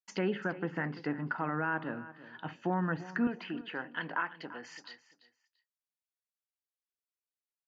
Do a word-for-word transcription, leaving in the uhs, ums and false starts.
state representative in Colorado, a former school teacher and activist.